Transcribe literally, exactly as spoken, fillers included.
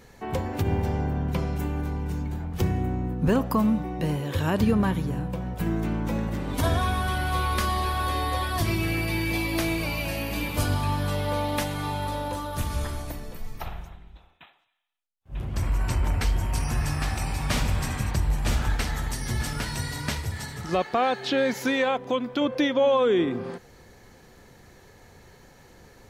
Welkom bij Radio Maria. La pace sia con tutti voi.